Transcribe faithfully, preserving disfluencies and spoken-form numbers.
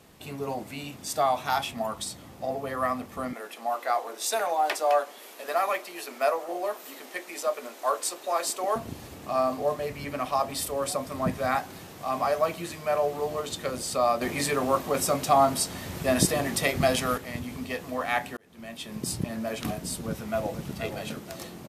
making little V-style hash marks all the way around the perimeter to mark out where the center lines are. And then I like to use a metal ruler. You can pick these up in an art supply store um, or maybe even a hobby store or something like that. Um, I like using metal rulers because uh, they're easier to work with sometimes than a standard tape measure, and you can get more accurate dimensions and measurements with a metal tape measure.